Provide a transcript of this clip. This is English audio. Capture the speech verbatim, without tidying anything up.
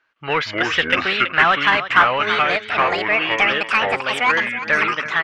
More specifically, Malachi probably lived and labored during the times of Ezra. During the time